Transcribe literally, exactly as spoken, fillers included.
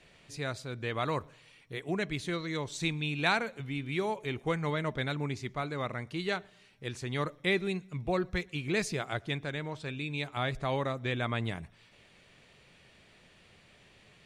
de valor. Eh, un episodio similar vivió el juez noveno penal municipal de Barranquilla, el señor Edwin Volpe Iglesia, a quien tenemos en línea a esta hora de la mañana.